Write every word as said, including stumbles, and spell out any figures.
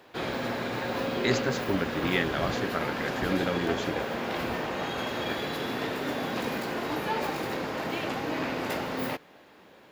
Esta se convertiría en la base para la creación de la universidad.